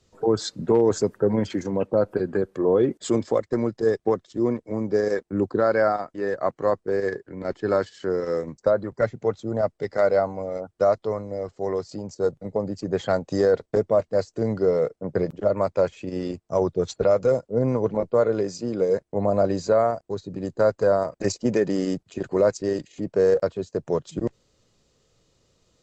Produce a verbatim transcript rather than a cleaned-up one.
A fost două săptămâni și jumătate de ploi. Sunt foarte multe porțiuni unde lucrarea e aproape în același stadiu ca și porțiunea pe care am dat-o în folosință în condiții de șantier pe partea stângă între Gearmata și autostradă. În următoarele zile vom analiza posibilitatea deschiderii circulației și pe aceste porțiuni.